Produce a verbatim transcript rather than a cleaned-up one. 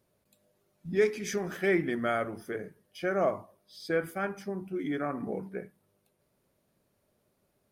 یکیشون خیلی معروفه. چرا؟ صرفاً چون تو ایران مرده